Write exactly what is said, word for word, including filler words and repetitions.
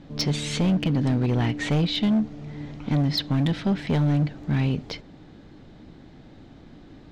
to sink into the relaxation and this wonderful feeling right